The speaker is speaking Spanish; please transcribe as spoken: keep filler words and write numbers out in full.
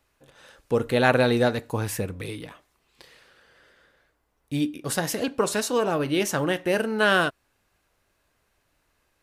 ¿Por qué la realidad escoge ser bella? Y, o sea, ese es el proceso de la belleza, una eterna